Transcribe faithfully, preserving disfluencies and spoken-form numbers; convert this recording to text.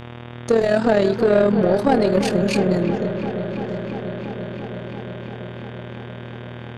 对，还有一个魔幻的一个城市那里。